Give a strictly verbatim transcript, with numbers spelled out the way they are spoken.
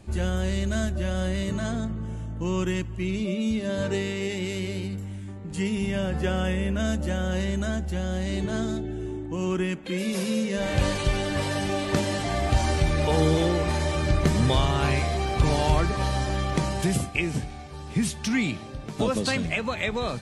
যায় না যায় না ওরে পিয়া রে, জিয়া যায় না যায় না যায় না ওরে পিয়া। Oh my God, this is history. First time ever ever